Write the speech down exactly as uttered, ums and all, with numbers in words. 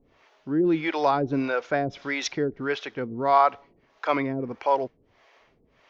Really utilizing the fast freeze characteristic of the rod coming out of the puddle.